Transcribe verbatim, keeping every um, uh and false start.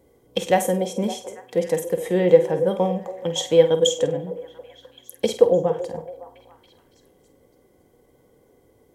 Ich lasse mich nicht durch das Gefühl der Verwirrung und Schwere bestimmen. Ich beobachte.